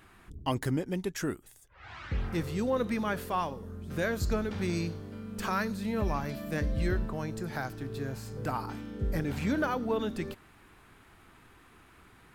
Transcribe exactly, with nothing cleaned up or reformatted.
on Commitment to Truth. If you want to be my followers, there's going to be times in your life that you're going to have to just die. And if you're not willing to